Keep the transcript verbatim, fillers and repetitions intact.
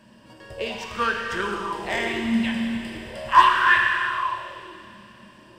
It's good to end.